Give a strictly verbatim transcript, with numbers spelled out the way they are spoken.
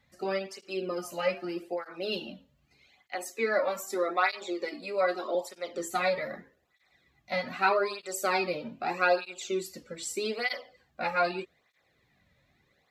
going to be most likely for me. And Spirit wants to remind you that you are the ultimate decider. And how are you deciding? By how you choose to perceive it, by how you